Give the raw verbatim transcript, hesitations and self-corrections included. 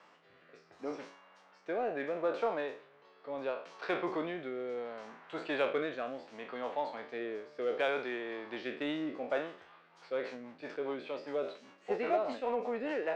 Donc c'était ouais, des bonnes voitures, mais comment dire, très peu connues de tout ce qui est japonais. Généralement, c'est méconnu en France. On était, c'est la période des, des G T I et compagnie. C'est vrai que c'est une petite révolution à ce niveau-là. C'était quoi tes surnoms Call of Duty?